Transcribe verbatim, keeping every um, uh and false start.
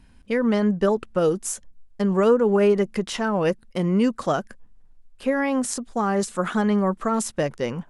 Here men built boats and rowed away to Keechawik and Nucluc, carrying supplies for hunting or prospecting.